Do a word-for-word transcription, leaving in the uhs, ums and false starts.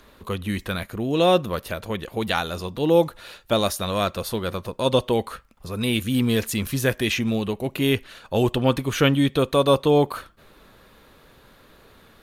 gyűjtenek rólad, vagy hát hogy, hogy áll ez a dolog, felhasználó által szolgáltatott adatok, az a név, e-mail cím, fizetési módok, oké, okay, automatikusan gyűjtött adatok,